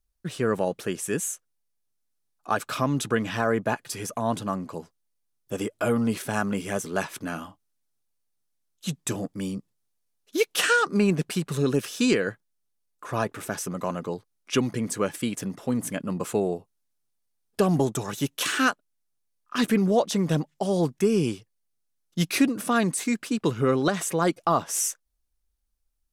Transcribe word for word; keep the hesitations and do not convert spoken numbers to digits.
Here of all places. I've come to bring Harry back to his aunt and uncle. They're the only family he has left now. You don't mean... You can't mean the people who live here, cried Professor McGonagall, jumping to her feet and pointing at number four. Dumbledore, you can't... I've been watching them all day. You couldn't find two people who are less like us.